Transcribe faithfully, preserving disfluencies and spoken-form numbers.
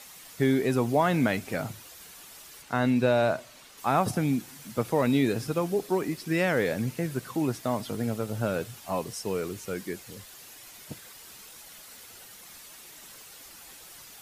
who is a winemaker. And uh, I asked him before I knew this, I said, oh, what brought you to the area? And he gave the coolest answer I think I've ever heard. Oh, the soil is so good here.